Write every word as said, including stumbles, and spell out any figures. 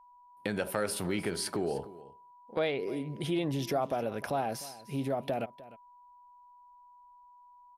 in the first week of school. Wait, he didn't just drop out of the class. He dropped out of...